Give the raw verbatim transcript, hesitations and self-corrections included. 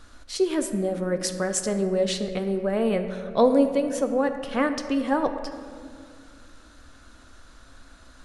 She has never expressed any wish in any way and only thinks of what can't be helped.